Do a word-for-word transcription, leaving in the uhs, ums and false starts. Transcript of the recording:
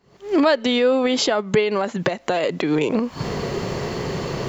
What do you wish your brain was better at doing?